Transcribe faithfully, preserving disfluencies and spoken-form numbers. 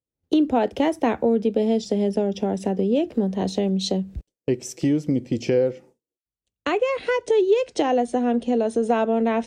این پادکست در اردیبهشت هزار و چهارصد و یک منتشر میشه. Excuse me teacher. اگر حتی یک جلسه هم کلاس زبان رفت